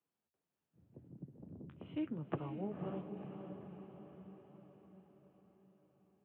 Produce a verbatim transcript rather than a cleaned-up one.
фильмы про оборотней